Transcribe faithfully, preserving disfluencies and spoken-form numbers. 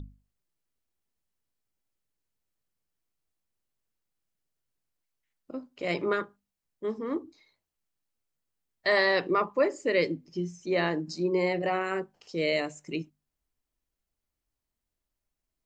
Ok, ma, mhm. Eh, ma può essere che sia Ginevra che ha scritto...